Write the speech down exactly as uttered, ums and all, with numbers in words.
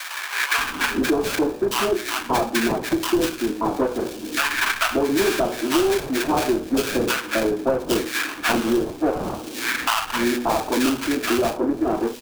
Your successful have been assisted in perfection. But know that once you have a different uh, person and you expect, we are committing, we are committing